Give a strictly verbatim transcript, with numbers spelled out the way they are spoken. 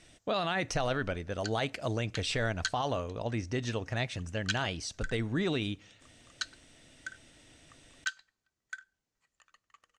Well, and I tell everybody that a like, a link, a share, and a follow, all these digital connections, they're nice, but they really